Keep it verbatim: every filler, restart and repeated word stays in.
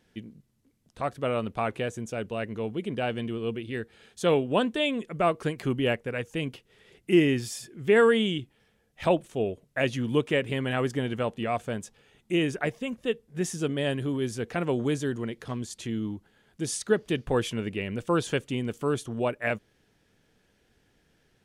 You talked about it on the podcast, Inside Black and Gold. We can dive into it a little bit here. So one thing about Klint Kubiak that I think is very helpful as you look at him and how he's going to develop the offense is I think that this is a man who is a kind of a wizard when it comes to the scripted portion of the game, the first fifteen, the first whatever.